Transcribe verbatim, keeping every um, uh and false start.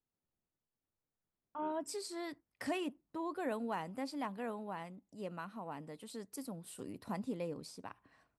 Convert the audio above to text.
哦，其实可以多个人玩，但是两个人玩也蛮好玩的，就是这种属于团体类游戏吧。